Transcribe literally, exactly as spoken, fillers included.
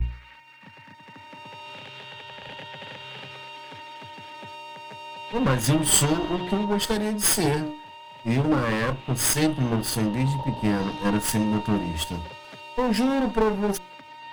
Mas eu sou o que eu gostaria de ser. Eu, na época, sempre meu sonho desde pequeno era ser motorista. Eu juro pra você.